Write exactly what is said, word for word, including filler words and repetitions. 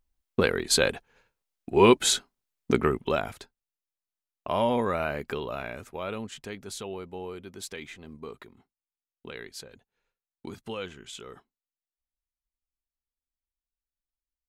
Larry said. Whoops, the group laughed. All right, Goliath, why don't you take the soy boy to the station and book him? Larry said. With pleasure, sir.